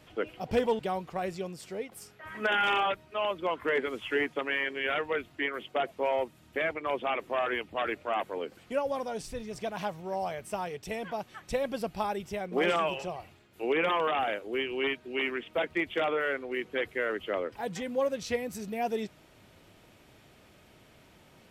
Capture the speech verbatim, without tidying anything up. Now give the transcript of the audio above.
But are people going crazy on the streets? No, no one's going crazy on the streets. I mean, everybody's being respectful. Tampa knows how to party and party properly. You're not one of those cities that's going to have riots, are you? Tampa, Tampa's a party town most of the time. We don't riot. We, we we respect each other and we take care of each other. Uh, Jim, what are the chances now that he's